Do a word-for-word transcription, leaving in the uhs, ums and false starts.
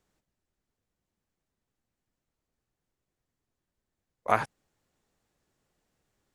واحد.